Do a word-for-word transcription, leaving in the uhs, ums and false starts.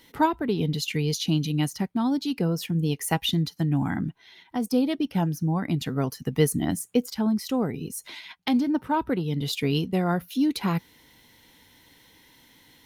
Property industry is changing as technology goes from the exception to the norm. As data becomes more integral to the business, it's telling stories. And in the property industry, there are few tactics